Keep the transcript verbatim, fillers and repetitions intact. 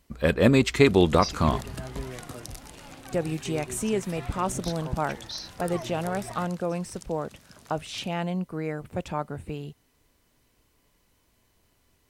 at m h cable dot com. W G X C is made possible in part by the generous ongoing support of Shannon Greer Photography.